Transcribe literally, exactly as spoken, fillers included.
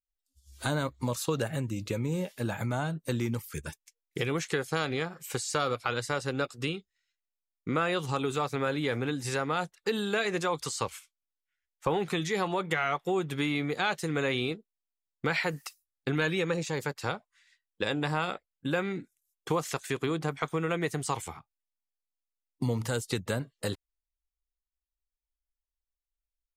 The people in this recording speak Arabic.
أنا مرصودة عندي جميع الأعمال اللي نفذت. يعني مشكلة ثانية في السابق على الأساس النقدي ما يظهر لوزارة المالية من الالتزامات إلا إذا جاء وقت الصرف، فممكن الجهة موقع عقود بمئات الملايين ما حد المالية ما هي شايفتها لأنها لم توثق في قيودها بحكم أنه لم يتم صرفها. ممتاز جدا.